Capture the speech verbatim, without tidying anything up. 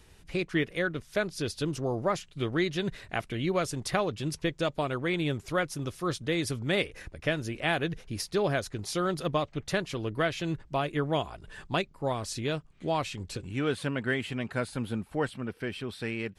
Patriot air defense systems were rushed to the region after U S intelligence picked up on Iranian threats in the first days of May. McKenzie added he still has concerns about potential aggression by Iran. Mike Gracia, Washington. U S Immigration and Customs Enforcement officials say it